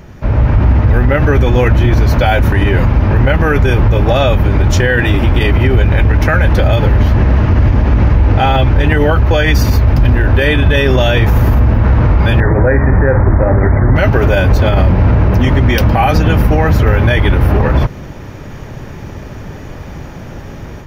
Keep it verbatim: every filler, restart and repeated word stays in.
Remember the Lord Jesus died for you. Remember the, the love and the charity he gave you, and, and return it to others. Um, in your workplace, in your day-to-day life, in your relationships with others, remember that um, you can be a positive force or a negative force.